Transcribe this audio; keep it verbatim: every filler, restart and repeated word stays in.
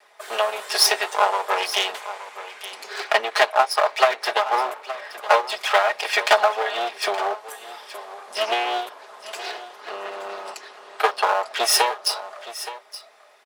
No need to set it all over again. And you can also apply to the whole audio track if you come over here to delay, um, go to our preset, preset.